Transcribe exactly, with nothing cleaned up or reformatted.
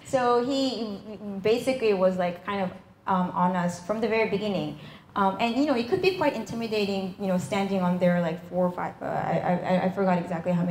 So he basically was like kind of um, on us from the very beginning. Um, and you know, it could be quite intimidating, you know, standing on there like four or five, uh, I, I, I forgot exactly how many